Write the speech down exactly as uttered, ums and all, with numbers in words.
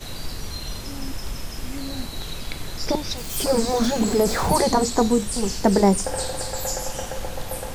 Слушай, мужик, блядь, хули там с тобой делать-то, блядь?